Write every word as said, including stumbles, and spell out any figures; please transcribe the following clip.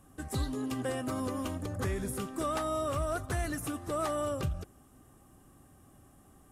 తెలుసుకో తెలుసుకో